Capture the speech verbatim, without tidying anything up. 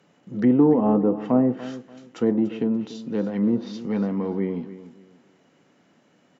Below are the five traditions that I miss when I'm away.